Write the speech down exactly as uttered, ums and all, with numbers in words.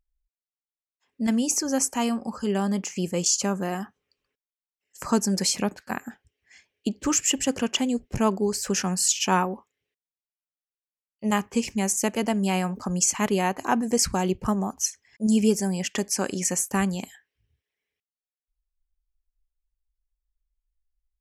Na miejscu zastają uchylone drzwi wejściowe. Wchodzą do środka i tuż przy przekroczeniu progu słyszą strzał. Natychmiast zawiadamiają komisariat, aby wysłali pomoc. Nie wiedzą jeszcze, co ich zastanie.